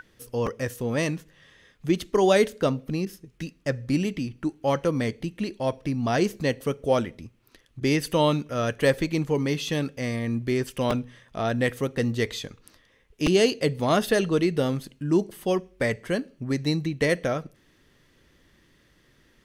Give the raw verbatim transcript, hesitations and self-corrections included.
or S O Ns, which provides companies the ability to automatically optimize network quality based on uh, traffic information and based on uh, network congestion. A I advanced algorithms look for patterns within the data